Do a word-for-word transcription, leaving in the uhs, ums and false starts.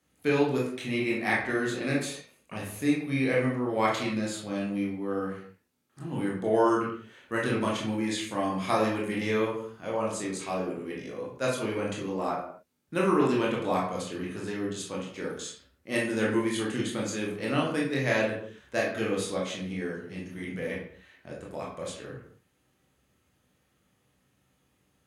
filled with Canadian actors in it. I think we I remember watching this when we were I don't know, we were bored, rented a bunch of movies from Hollywood Video. I want to say it was Hollywood Video. That's what we went to a lot. Never really went to Blockbuster because they were just a bunch of jerks. And their movies were too expensive, and I don't think they had that good of a selection here in Green Bay at the Blockbuster.